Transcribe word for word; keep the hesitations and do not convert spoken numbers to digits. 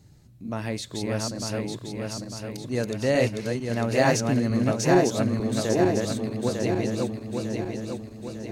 my high school yeah, wrestling, high school yeah, wrestling the other day, and I was asking them, and I was asking them what they